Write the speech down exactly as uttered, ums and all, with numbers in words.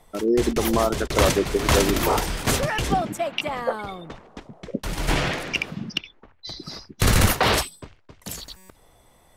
अरे एकदम मार कर चला देते हैं। Triple takedown.